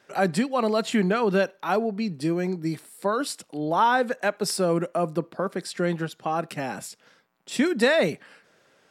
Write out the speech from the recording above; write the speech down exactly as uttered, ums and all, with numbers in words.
I do want to let you know that I will be doing the first live episode of the Perfect Strangers podcast today.